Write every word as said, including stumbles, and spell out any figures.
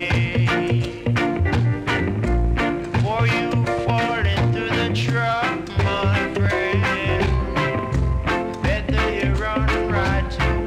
Before you fall into the trap, my friend, better you run right to